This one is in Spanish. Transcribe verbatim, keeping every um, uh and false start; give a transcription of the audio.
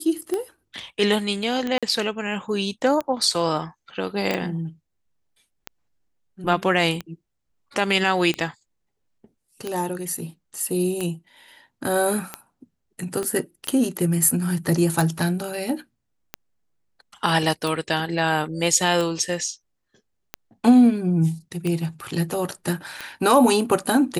dijiste? Y los niños les suelo poner juguito o soda. Creo que Mm, va mm, por ahí. También agüita. claro que sí. Sí. Ah, entonces, ¿qué ítems nos estaría faltando? A ver. Ah, la torta, la mesa de dulces. Mm, de veras, pues la torta. No, muy importante.